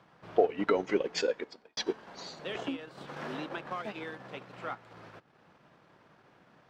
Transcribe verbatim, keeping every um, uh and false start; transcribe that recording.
Boy, you're going for like seconds, basically. There she is. We leave my car here, take the truck.